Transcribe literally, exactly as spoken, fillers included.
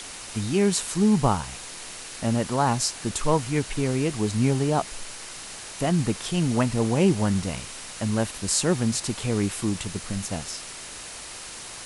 The years flew by, and at last the twelve-year period was nearly up. Then the king went away one day and left the servants to carry food to the princess.